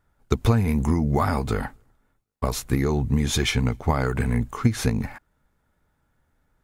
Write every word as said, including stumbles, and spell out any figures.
The playing grew wilder, whilst the old musician acquired an increasing